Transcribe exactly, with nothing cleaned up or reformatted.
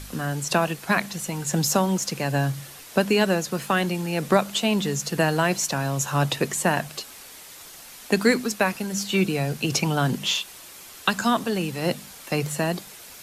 and started practicing some songs together, but the others were finding the abrupt changes to their lifestyles hard to accept. The group was back in the studio eating lunch. "I can't believe it," Faith said.